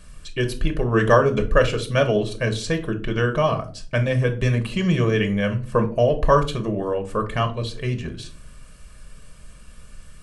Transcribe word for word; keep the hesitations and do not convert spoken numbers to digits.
Its people regarded the precious metals as sacred to their gods, and they had been accumulating them from all parts of the world for countless ages.